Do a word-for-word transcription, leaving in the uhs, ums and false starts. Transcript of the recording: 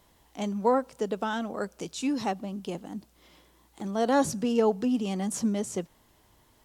and work the divine work that you have been given. And let us be obedient and submissive.